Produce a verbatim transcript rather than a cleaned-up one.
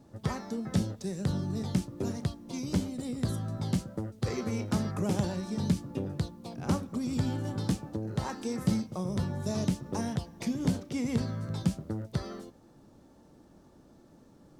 Why don't you tell it like it is? Baby, I'm crying, I'm grieving. I gave you all that I could give.